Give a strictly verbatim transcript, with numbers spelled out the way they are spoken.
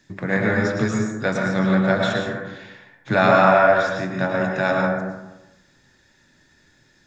Superhéroes, pues las que son live action, Flash, Teen Titans,